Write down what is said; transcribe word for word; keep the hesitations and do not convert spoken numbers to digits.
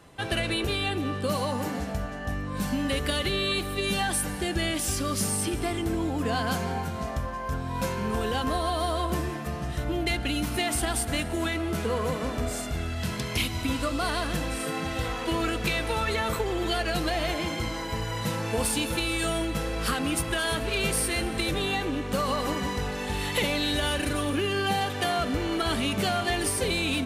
Atrevimiento de caricias, de besos y ternura, no el amor de princesas de cuentos. Te pido más porque voy a jugarme posición, amistad y sentimiento en la ruleta mágica del cine.